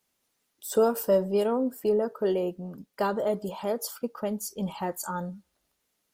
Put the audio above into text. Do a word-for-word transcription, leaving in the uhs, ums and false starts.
Zur Verwirrung vieler Kollegen gab er die Herzfrequenz in Hertz an.